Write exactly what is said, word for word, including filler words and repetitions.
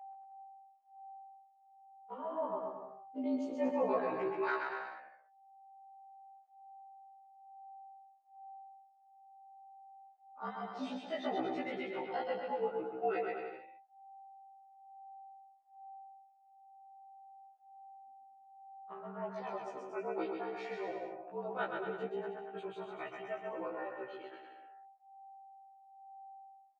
哦，那边气象效果很不错啊。啊，就是但是我们这边也有，但是它会很贵。啊，这样子，反正我一般是用欧罗办，因为这边就是上海新加坡的 WiFi 不甜。